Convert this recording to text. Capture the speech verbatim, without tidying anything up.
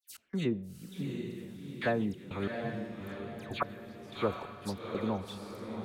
Oui et du coup, là il parle faut pas que ce soit complètement stagnant.